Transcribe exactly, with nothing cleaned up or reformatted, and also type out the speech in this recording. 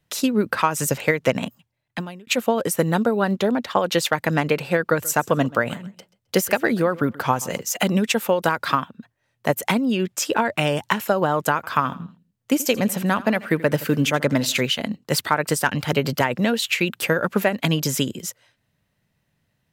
key root causes of hair thinning. And My Nutrafol is the number one dermatologist-recommended hair growth supplement brand. Discover your root causes at Nutrafol dot com. That's N U T R A F O L dot com. These statements have not been approved by the Food and Drug Administration. This product is not intended to diagnose, treat, cure, or prevent any disease.